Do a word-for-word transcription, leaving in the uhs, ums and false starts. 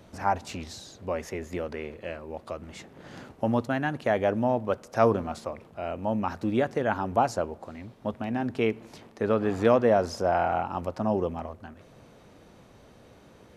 هر چیز باعث زیاد واقعات میشه و مطمئناً که اگر ما به طور مثال ما محدودیت را هم وضع بکنیم، مطمئناً که تعداد زیادی از هموطنان او را مراد نمید.